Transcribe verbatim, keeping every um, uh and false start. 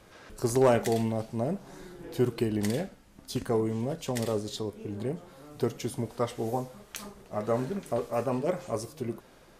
Кызылай коомунун атынан түрк элине, ТИКа уюмуна чоң ыраазычылык билдирем. төрт жүз муктаж болгон адамдын адамдар азык-түлүк